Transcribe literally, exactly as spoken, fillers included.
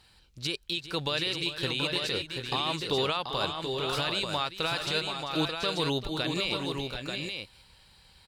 जे इक बरे दी खरीद च आम तौरा पर खरी मात्रा च उत्तम रूप कन्नै